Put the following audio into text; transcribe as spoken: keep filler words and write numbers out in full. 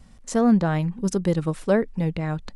Celandine was a bit of a flirt, no doubt.